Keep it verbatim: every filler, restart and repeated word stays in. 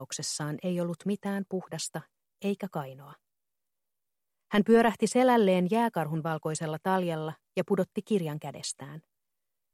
tapauksessaan ei ollut mitään puhdasta eikä kainoa. Hän pyörähti selälleen jääkarhun valkoisella taljalla ja pudotti kirjan kädestään.